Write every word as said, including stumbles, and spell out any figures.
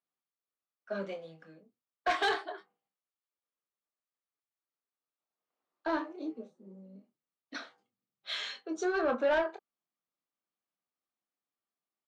ガーデニング。あ、いいですね。うちも今プランタ